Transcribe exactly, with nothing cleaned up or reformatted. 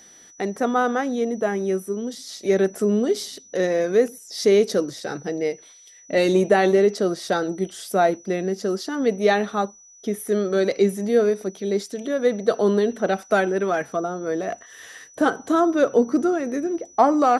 Hani tamamen yeniden yazılmış, yaratılmış e, ve şeye çalışan hani e, liderlere çalışan, güç sahiplerine çalışan ve diğer halk kesim böyle eziliyor ve fakirleştiriliyor ve bir de onların taraftarları var falan böyle. Ta- tam böyle okudum ve dedim ki Allah